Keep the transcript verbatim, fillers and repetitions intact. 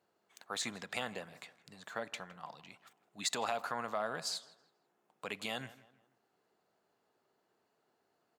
or excuse me, the pandemic is the correct terminology. We still have coronavirus, but again,